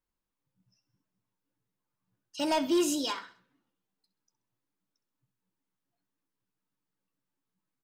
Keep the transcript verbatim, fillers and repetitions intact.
Telewizja.